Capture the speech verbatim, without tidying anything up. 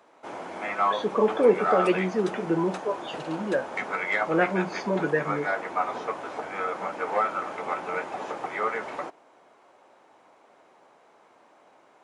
Ce canton était organisé autour de Montfort-sur-Isle, dans l'arrondissement de Bernay.